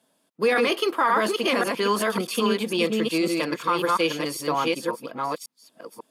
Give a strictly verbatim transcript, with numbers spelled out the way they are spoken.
We are making progress because bills continue to be introduced and the conversation is still on people's lips.